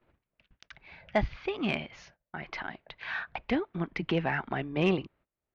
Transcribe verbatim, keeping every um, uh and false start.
The thing is, I typed, I don't want to give out my mailing